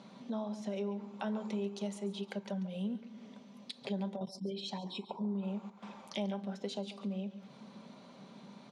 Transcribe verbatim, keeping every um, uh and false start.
Nossa, eu anotei aqui essa dica também, que eu não posso deixar de comer. É, não posso deixar de comer